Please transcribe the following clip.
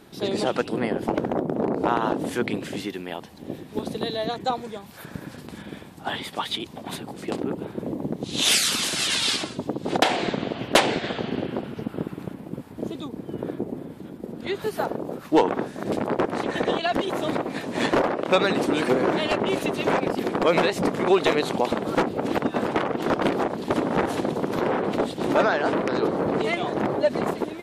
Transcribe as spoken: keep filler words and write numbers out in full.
Ça va pas tourner, meuf. Ah, fucking fusil de merde. Bon, celle-là, elle a l'air d'arme, mon gars. Allez, c'est parti, on s'accroupit un peu. C'est tout. Juste ça. Wow. J'ai préféré la blitz, hein. Pas mal d'explosions quand même. Ouais, la blitz, c'était mieux aussi. Ouais, mais là, c'était plus gros le diamètre, je crois. Pas mal, hein. La blitz, c'était mieux.